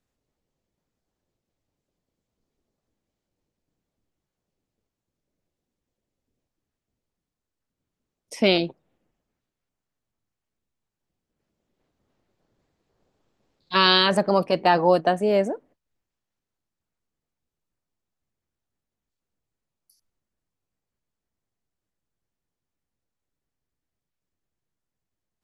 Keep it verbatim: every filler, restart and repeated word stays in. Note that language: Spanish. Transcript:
Sí. Ah, o sea, como que te agotas y eso.